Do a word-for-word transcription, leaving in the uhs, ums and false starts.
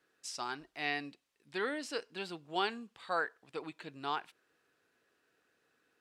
son, and there is a there's a one part that we could not